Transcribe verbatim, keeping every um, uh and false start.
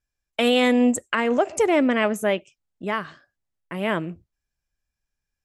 And I looked at him and I was like, yeah, I am.